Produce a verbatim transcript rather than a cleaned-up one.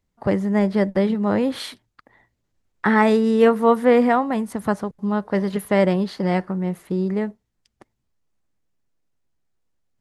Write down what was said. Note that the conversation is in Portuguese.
Coisa, né? Dia das Mães. Aí eu vou ver realmente se eu faço alguma coisa diferente, né, com a minha filha.